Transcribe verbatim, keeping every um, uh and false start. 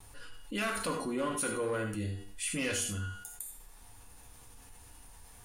Jak to kujące gołębie. Śmieszne.